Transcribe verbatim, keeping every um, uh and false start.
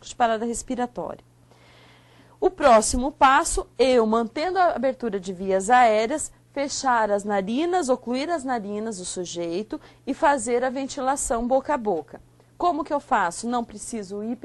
de parada respiratória. O próximo passo, eu, mantendo a abertura de vias aéreas, fechar as narinas, ocluir as narinas do sujeito e fazer a ventilação boca a boca. Como que eu faço? Não preciso ir